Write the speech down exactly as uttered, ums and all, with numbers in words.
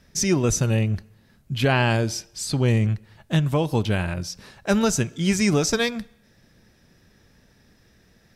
easy listening, jazz, swing, and vocal jazz. And listen, easy listening?